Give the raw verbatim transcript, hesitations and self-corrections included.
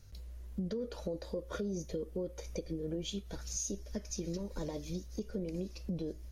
D'autres entreprises de haute technologie participent activement à la vie économique de